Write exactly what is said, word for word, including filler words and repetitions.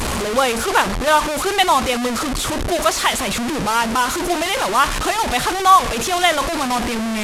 เลยเว้ยคือแบบเวลากูขึ้นไปนอนเตียงมึงคือชุดกูก็ใส่ใส่ชุดอยู่บ้านมาคือกูไม่ได้แบบว่าเฮ้ยออกไปข้างนอกไปเที่ยวเล่นแล้วกูมานอนเตียงมึง